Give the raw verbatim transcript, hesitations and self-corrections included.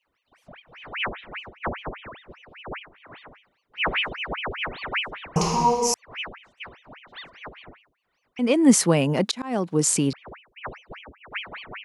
And in the swing, a child was seated.